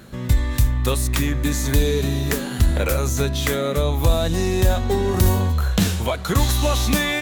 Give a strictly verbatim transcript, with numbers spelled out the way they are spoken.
Тоски, безверия, разочарования, урок. Вокруг сплошные